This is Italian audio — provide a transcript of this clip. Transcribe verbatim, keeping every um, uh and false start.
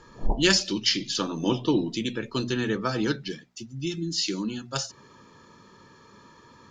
Gli astucci sono molto utili per contenere vari oggetti di dimensioni abbastanza.